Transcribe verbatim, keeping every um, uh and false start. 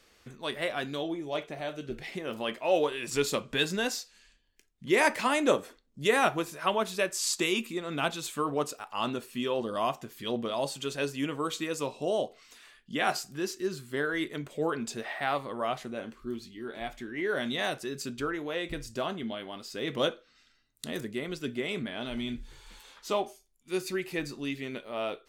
Like, hey, I know we like to have the debate of like, oh, is this a business? Yeah, kind of. Yeah, with how much is at stake, you know, not just for what's on the field or off the field, but also just as the university as a whole. Yes, this is very important to have a roster that improves year after year. And yeah, it's, it's a dirty way it gets done, you might want to say. But hey, the game is the game, man. I mean, so the three kids leaving uh,